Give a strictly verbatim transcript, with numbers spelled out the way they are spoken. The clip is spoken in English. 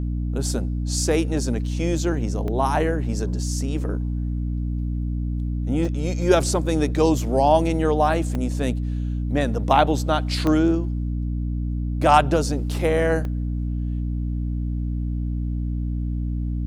Listen, Satan is an accuser. He's a liar. He's a deceiver. And you, you, you have something that goes wrong in your life and you think, man, the Bible's not true. God doesn't care.